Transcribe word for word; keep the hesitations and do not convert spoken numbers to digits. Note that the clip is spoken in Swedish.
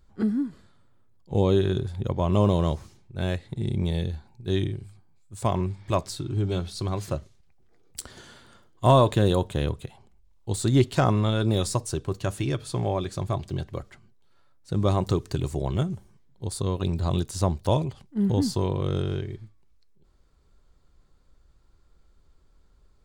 Mm. Och jag bara, no, no, no. Nej, inget, det är ju fan plats hur som helst där. Ja, okej, okej, okej. Och så gick han ner och satte sig på ett café som var liksom femtio meter bort. Sen började han ta upp telefonen. Och så ringde han lite samtal. Mm. Och så...